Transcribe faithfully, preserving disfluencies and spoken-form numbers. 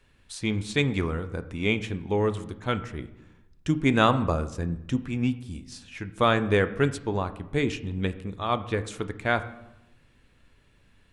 Seems singular that the ancient lords of the country, Tupinambas and Tupiniquis, should find their principal occupation in making objects for the Catholic